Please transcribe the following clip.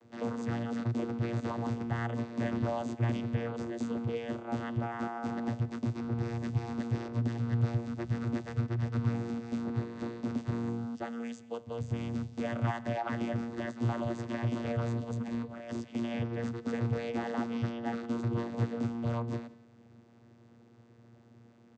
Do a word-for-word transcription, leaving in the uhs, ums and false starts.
Funcionan multiplico montar de los caribeos de su tierra natal. San Luis Potosí, tierra de valientes, a los caribeos, los mejores jinetes, se juega la vida en los juegos del mundo.